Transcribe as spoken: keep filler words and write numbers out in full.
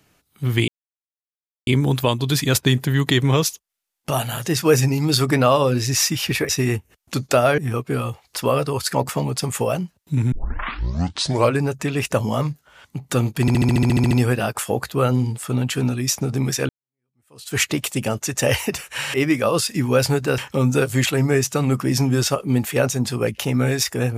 wem und wann du das erste Interview gegeben hast? Bah, nein, das weiß ich nicht mehr so genau, aber das ist sicher schon total. Ich habe ja zweiundachtzig angefangen zum Fahren. Mhm. Rally natürlich daheim. Und dann bin ich halt auch gefragt worden von einem Journalisten, und ich muss ehrlich fast versteckt die ganze Zeit. Ewig aus, ich weiß nicht. Und viel schlimmer ist dann noch gewesen, wie es mit dem Fernsehen so weit gekommen ist, gell.